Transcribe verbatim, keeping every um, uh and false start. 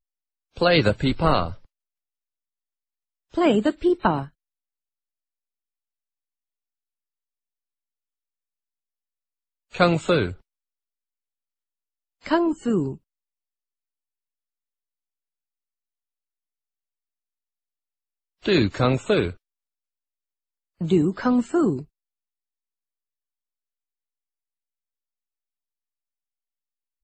Play the pipa. Play the pipa. Kung fu. Kung fu. Do kung fu. Do kung fu.